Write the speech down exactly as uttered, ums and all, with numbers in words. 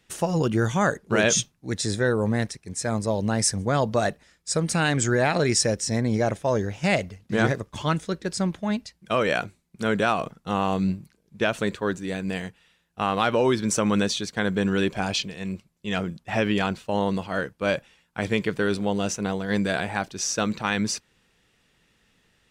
followed your heart, which, right. which is very romantic and sounds all nice and well, but sometimes reality sets in and you got to follow your head. Did yeah. you have a conflict at some point? Oh yeah, no doubt. Um, definitely towards the end there. Um, I've always been someone that's just kind of been really passionate and, you know, heavy on following the heart. But I think if there was one lesson I learned, that I have to sometimes